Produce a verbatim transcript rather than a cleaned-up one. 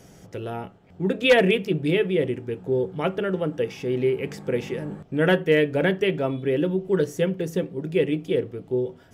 ಹುಡುಗಿಯ ರೀತಿ ಬಿಹೇವಿಯರ್ ಇರಬೇಕು, ಮಾತನಾಡುವಂಥ ಶೈಲಿ, ಎಕ್ಸ್ಪ್ರೆಷನ್, ನಡತೆ, ಘನತೆ, ಗಾಂಭೀರ್ಯ ಎಲ್ಲವೂ ಕೂಡ ಸೇಮ್ ಟು ಸೇಮ್ ಹುಡುಗಿಯ ರೀತಿಯೇ ಇರಬೇಕು.